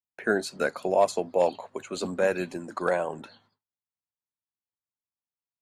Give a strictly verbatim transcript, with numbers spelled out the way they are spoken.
appearance of that colossal bulk which was embedded in the ground.